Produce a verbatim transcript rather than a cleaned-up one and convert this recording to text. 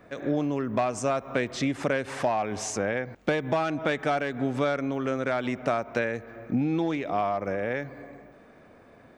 Unul bazat pe cifre false, pe bani pe care guvernul în realitate nu-i are,